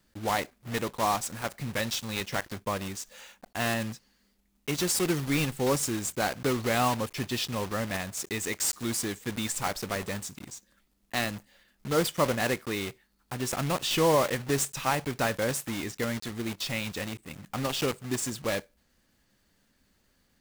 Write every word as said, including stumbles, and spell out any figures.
white middle class and have conventionally attractive bodies. And it just sort of reinforces that the realm of traditional romance is exclusive for these types of identities. And most problematically, I just, I'm not sure if this type of diversity is going to really change anything. I'm not sure if this is where